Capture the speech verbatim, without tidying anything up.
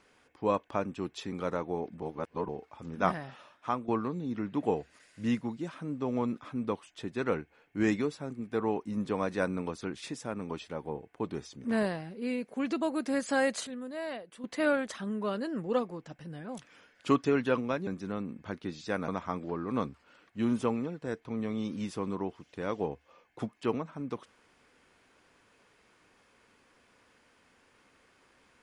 부합한 조치인가라고 뭐가도록 합니다. 네. 한국 언론은 이를 두고 미국이 한동훈 한덕수 체제를 외교 상대로 인정하지 않는 것을 시사하는 것이라고 보도했습니다. 네, 이 골드버그 대사의 질문에 조태열 장관은 뭐라고 답했나요? 조태열 장관이 현재는 밝혀지지 않았으나 한국 언론은 윤석열 대통령이 이선으로 후퇴하고 국정원 한덕수